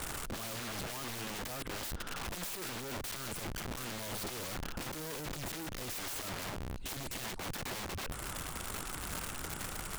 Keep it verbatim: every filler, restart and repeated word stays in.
while he was wandering in the darkness, uncertain where to turn from Capernaum's door, a door opened three places from him, two mechanical to close it.